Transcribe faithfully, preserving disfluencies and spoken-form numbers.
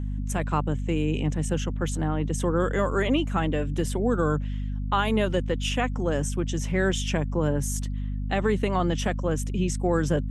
psychopathy, antisocial personality disorder, or, or any kind of disorder, I know that the checklist, which is Hare's checklist, everything on the checklist, he scores a